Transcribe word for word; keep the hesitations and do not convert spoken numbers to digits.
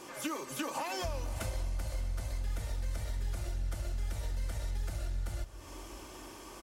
You, you, hello.